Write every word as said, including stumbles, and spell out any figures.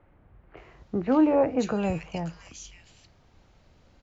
julio iglesias